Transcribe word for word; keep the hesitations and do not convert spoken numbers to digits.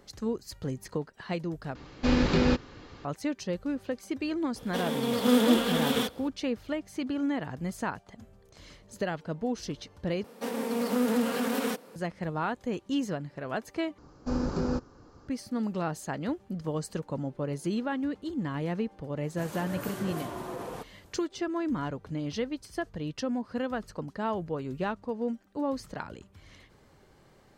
splitskog Hajduka. Alci očekuju fleksibilnost na radnom mjestu, rad od kuće i fleksibilne radne sate. Zdravka Bušić, pred za Hrvate izvan Hrvatske, pisnom glasanju, dvostrukom oporezivanju i najavi poreza za nekretnine. Čućemo i Maru Knežević sa pričom o hrvatskom kauboju Jakovu u Australiji.